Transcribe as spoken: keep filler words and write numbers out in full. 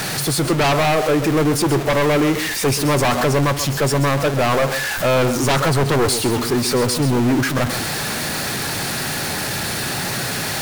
Co se to dává tady tyhle věci do paralely se s těma zákazama, příkazama a tak dále. Zákaz hotovosti, o který se vlastně mluví už mraky.